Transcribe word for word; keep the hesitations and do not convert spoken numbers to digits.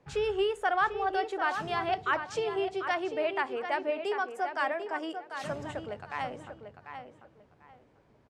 ची ही सर्वात महत्त्वाची बातमी आहे। आजची ही जी काही भेट आहे त्या भेटीमागचं कारण काही समजू शकले का, काय